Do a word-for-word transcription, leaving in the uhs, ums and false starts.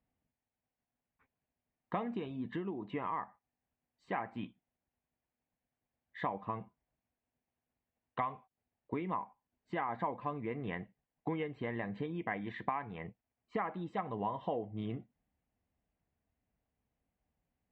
刚建议之路卷二，夏季。少康。刚，癸卯，夏少康元年，公元前两千一百一十八年，夏帝相的王后民。